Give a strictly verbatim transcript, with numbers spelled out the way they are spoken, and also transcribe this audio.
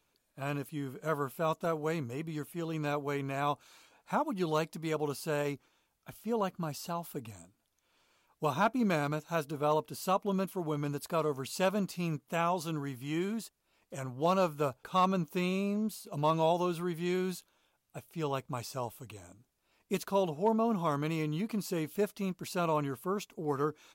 And if you've ever felt that way, maybe you're feeling that way now, how would you like to be able to say, I feel like myself again? Well, Happy Mammoth has developed a supplement for women that's got over seventeen thousand reviews. And one of the common themes among all those reviews, I feel like myself again. It's called Hormone Harmony, and you can save fifteen percent on your first order